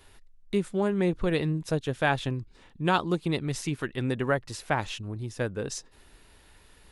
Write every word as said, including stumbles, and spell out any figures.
if one may put it in such a fashion, not looking at Miss Seyffert in the directest fashion when he said this.